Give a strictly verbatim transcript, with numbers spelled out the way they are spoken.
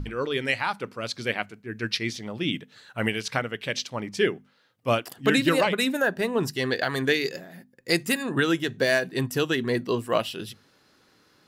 early, and they have to press because they have to. They're, they're chasing a lead. I mean, it's kind of a catch twenty-two. But but even you're right. but even that Penguins game, I mean, they it didn't really get bad until they made those rushes.